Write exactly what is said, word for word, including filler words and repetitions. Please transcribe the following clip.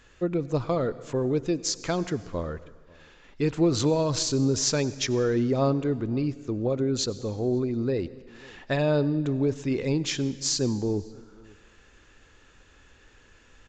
of the heart, for with its counterpart it was lost in the sanctuary yonder beneath the waters of the holy lake, and with the ancient symbol